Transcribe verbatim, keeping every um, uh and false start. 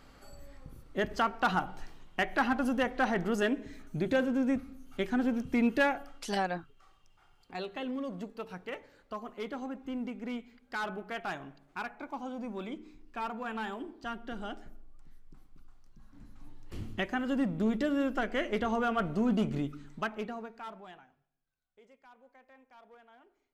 এর চারটা হাত, একটা হাতে যদি একটা হাইড্রোজেন, দুইটা যদি এখানে যদি তিনটা অ্যালকাইল মূলক যুক্ত থাকে তখন এটা হবে তিন ডিগ্রি কার্বোক্যাটায়ন। আর একটা কথা যদি বলি, কার্বো অ্যানায়ন চারটা হাত, এখানে যদি দুইটা যদি থাকে এটা হবে আমার দুই ডিগ্রি, বাট এটা হবে কার্বো অ্যানায়ন। এই যে কার্বোক্যাটায়ন কার্বো অ্যানায়ন